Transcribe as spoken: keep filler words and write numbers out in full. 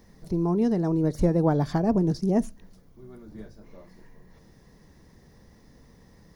Testimonio de la Universidad de Guadalajara. Buenos días. Muy buenos días a todos.